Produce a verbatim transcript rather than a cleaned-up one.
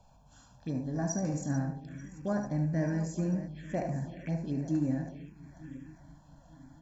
Okay, the last one is uh, what embarrassing fad, uh, F A D, uh,